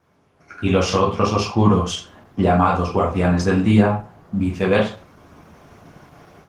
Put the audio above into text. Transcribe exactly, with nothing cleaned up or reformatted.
y los otros oscuros, llamados guardianes del día, viceversa.